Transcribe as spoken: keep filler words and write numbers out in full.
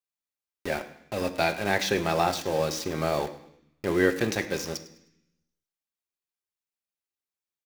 Yeah, I love that. And actually, my last role as C M O, you know, we were a fintech business.